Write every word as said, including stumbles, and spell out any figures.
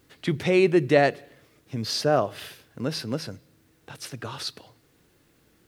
to pay the debt himself. And listen, listen, that's the gospel.